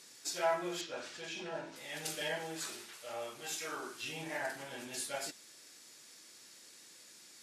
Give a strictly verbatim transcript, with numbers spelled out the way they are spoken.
Established that petitioner and the families of uh, Mister Gene Hackman and Miss Betsy